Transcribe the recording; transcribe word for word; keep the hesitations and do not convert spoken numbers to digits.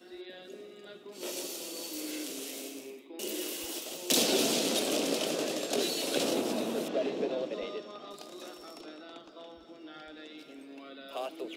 Hostiles